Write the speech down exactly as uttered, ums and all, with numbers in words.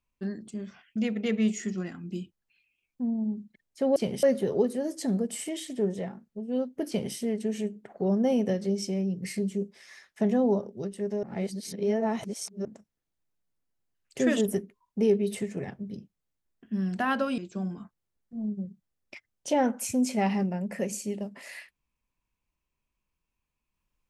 嗯，就是劣劣币驱逐良币。嗯，就我仅是会觉得，我觉得整个趋势就是这样。我觉得不仅是就是国内的这些影视剧，反正我我觉得还是越来越喜欢的，就确实，是这劣币驱逐良币。嗯，大家都以重嘛。嗯，这样听起来还蛮可惜的。